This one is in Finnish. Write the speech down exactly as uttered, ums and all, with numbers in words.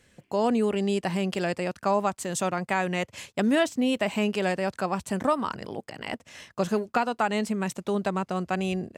on juuri niitä henkilöitä, jotka ovat sen sodan käyneet ja myös niitä henkilöitä, jotka ovat sen romaanin lukeneet. Koska kun katsotaan Ensimmäistä tuntematonta, niin